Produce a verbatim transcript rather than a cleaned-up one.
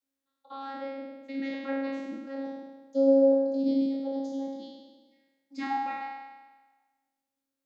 और फिर मैंने पढ़ना शुरू करा, तो धीरे-धीरे पता चला कि जहाँ पढ़ा